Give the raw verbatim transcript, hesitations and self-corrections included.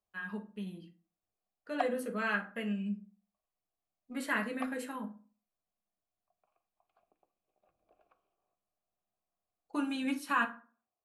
มาหกปีก็เลยรู้สึกว่าเป็นวิชาที่ไม่ค่อยชอบคุณมีวิชา